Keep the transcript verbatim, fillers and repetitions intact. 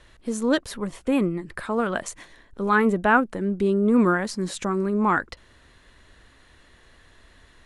His lips were thin and colorless, the lines about them being numerous and strongly marked.